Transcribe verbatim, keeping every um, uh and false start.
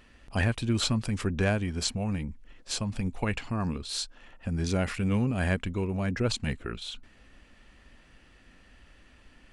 I had to do something for Daddy this morning, something quite harmless, and this afternoon I had to go to my dressmaker's.